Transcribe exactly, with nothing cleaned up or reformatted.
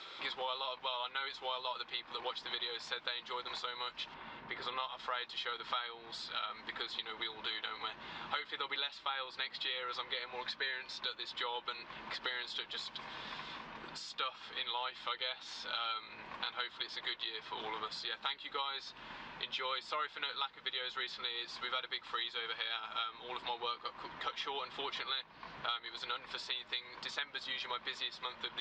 It's why a lot of, well, I know it's why a lot of the people that watch the videos said they enjoy them so much, because I'm not afraid to show the fails, um, because, you know, we all do, don't we? Hopefully there'll be less fails next year as I'm getting more experienced at this job and experienced at just stuff in life, I guess, um, and hopefully it's a good year for all of us. So yeah, thank you guys, enjoy. Sorry for no lack of videos recently. It's, we've had a big freeze over here. Um, all of my work got cut short, unfortunately. Um, it was an unforeseen thing. December's usually my busiest month of the